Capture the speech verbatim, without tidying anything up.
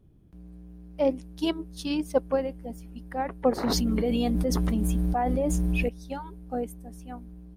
El kimchi se puede clasificar por sus ingredientes principales, región o estación.